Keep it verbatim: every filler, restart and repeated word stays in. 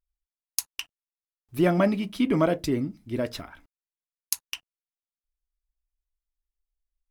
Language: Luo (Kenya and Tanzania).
Dhiang' manigi kido marateng' gi rachar.